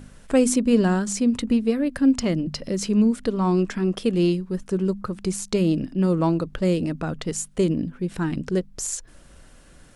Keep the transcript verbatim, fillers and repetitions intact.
Fray Sibilla seemed to be very content as he moved along tranquilly with the look of disdain no longer playing about his thin, refined lips.